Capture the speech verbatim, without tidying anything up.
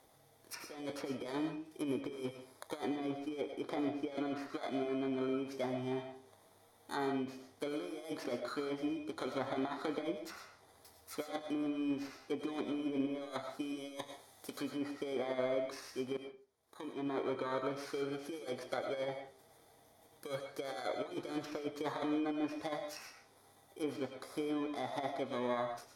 Send the trade down into getting kind of yelling, threatening and the leaves down here. And they lay eggs like crazy because they're hermaphrodites. So that means they don't need a male or female to produce their eggs. They just pump them out regardless, so there's a few eggs back there. But uh, one downside to having them as pets is they poo a heck of a lot.